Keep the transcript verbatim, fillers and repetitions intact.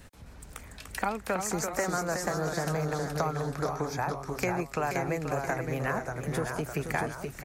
Cal que el sistema de sanejament autònom proposat quedi clarament determinat i justificat.